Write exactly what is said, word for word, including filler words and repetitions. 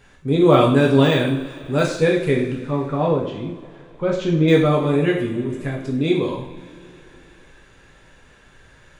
Meanwhile, Ned Land, less dedicated to conchology, questioned me about my interview with Captain Nemo.